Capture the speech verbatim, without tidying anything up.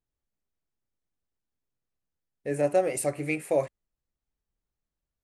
Exatamente, só que vem forte.